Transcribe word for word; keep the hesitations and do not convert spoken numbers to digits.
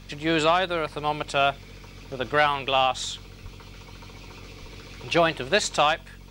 You should use either a thermometer with a ground glass joint of this type,